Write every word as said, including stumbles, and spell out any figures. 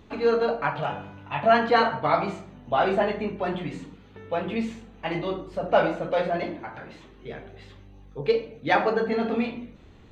किती होतं अठरा, अठरा चार बावीस, बावीस आणि तीन पंचवीस, पंचवीस आणि दोन सत्तावीस, सत्तावीस आणि अठ्ठावीस, हे अठ्ठावीस. ओके, या पद्धतीने तुम्ही